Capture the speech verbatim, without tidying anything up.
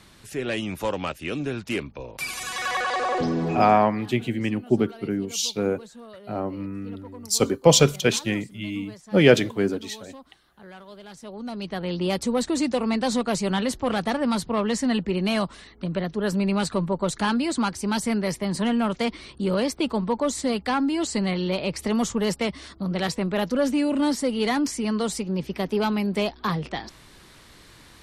La información del tiempo. Um, dzięki w imieniu Kuby, który już um, sobie poszedł wcześniej i no i ja dziękuję za dzisiaj. A lo largo de la segunda mitad del día, chubascos y tormentas ocasionales por la tarde más probables en el Pirineo. Temperaturas mínimas con pocos cambios, máximas en descenso en el norte y oeste y con pocos eh, cambios en el extremo sureste, donde las temperaturas diurnas seguirán siendo significativamente altas.